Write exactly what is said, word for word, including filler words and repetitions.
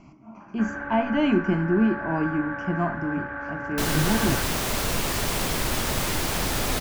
it's either you can do it or you cannot do it, I feel.